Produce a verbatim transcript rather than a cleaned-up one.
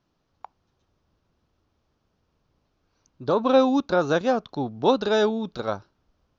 доброе утро зарядку бодрое утро